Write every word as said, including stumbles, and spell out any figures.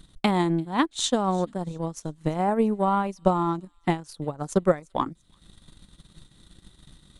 And that showed that he was a very wise bug as well as a brave one.